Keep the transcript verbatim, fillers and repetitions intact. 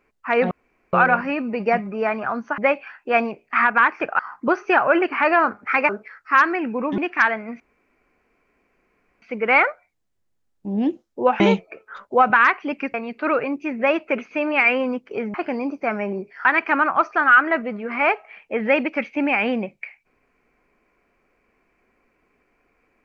هيبقى رهيب بجد، يعني انصح ازاي. يعني هبعت لك، بصي هقول لك حاجه حاجه هعمل جروب لك على الانستجرام امم ايه. واحطك وابعت لك يعني طرق انت ازاي ترسمي عينك، ازاي ان انت تعمليه. انا كمان اصلا عامله فيديوهات ازاي بترسمي عينك.